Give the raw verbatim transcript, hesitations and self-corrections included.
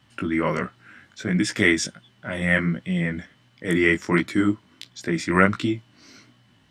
to the other. So in this case, I am in eighty-eight forty-two, Stacy Remke.